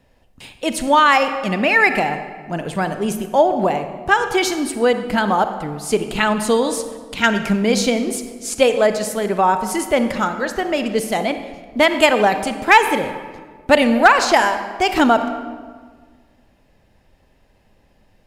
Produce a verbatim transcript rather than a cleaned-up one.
It's why, in America, when it was run at least the old way, politicians would come up through city councils, county commissions, state legislative offices, then Congress, then maybe the Senate, then get elected president. But in Russia, they come up